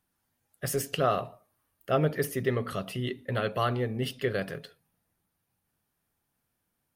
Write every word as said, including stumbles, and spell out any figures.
Es ist klar, damit ist die Demokratie in Albanien nicht gerettet.